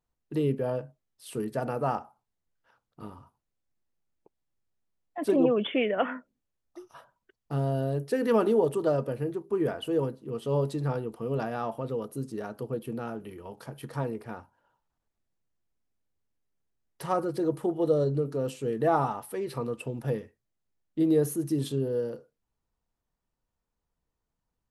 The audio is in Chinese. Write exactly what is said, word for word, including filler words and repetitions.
另一边属于加拿大啊。那挺这个有趣的。呃，这个地方离我住的本身就不远，所以我有时候经常有朋友来啊，或者我自己啊，都会去那旅游看，去看一看。它的这个瀑布的那个水量啊非常的充沛，一年四季是